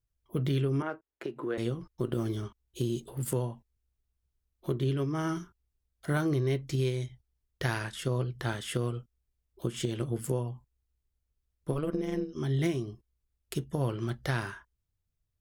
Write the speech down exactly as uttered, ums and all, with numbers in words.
Odilo ma kigweyo odonyo i uvo. Odilo ma rangine tye tar col tar col ocelo uvo. Polo nen maleng ki pol matar.